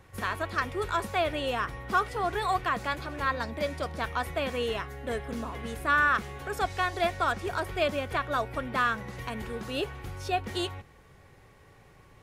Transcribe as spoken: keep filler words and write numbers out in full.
สาสถานทูตออสเตรเลียทอล์กโชว์เรื่องโอกาสการทำงานหลังเรียนจบจากออสเตรเลียโดยคุณหมอวีซ่าประสบการณ์เรียนต่อที่ออสเตรเลียจากเหล่าคนดังแอนดรูว์ บิก เชฟอิก